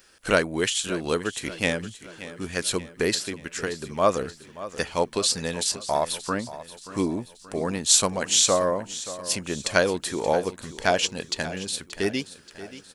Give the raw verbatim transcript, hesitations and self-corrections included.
Could I wish to deliver to him who had so basely betrayed the mother, the helpless and innocent offspring, who, born in so much sorrow, seemed entitled to all the compassionate tenderness of pity?